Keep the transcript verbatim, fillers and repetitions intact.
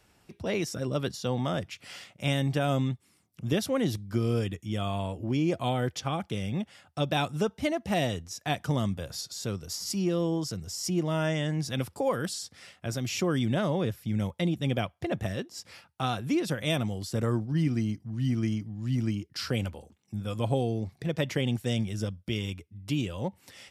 place. I love it so much. And um, this one is good, y'all. We are talking about the pinnipeds at Columbus. So the seals and the sea lions. And of course, as I'm sure you know, if you know anything about pinnipeds, uh, these are animals that are really, really, really trainable. The, the whole pinniped training thing is a big deal.